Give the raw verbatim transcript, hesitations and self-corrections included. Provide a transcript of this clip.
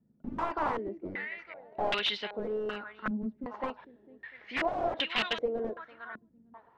I got in this game. Which is definitely, I was mistake. If you want to pop a thing on it,